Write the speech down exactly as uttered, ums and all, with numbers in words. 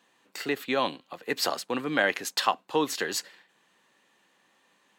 Cliff Young of Ipsos, one of America's top pollsters,